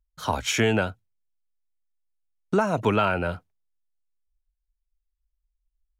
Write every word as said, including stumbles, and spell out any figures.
好吃呢？辣不辣呢？